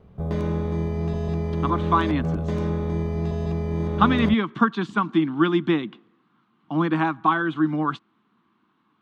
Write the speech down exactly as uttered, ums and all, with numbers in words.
How about finances? How many of you have purchased something really big only to have buyer's remorse?